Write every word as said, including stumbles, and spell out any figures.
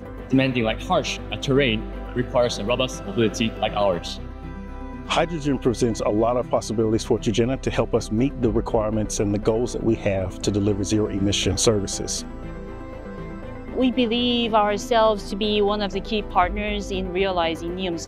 Demanding like harsh terrain requires a robust mobility like ours. Hydrogen presents a lot of possibilities for Trojena to help us meet the requirements and the goals that we have to deliver zero-emission services. We believe ourselves to be one of the key partners in realizing NEOM's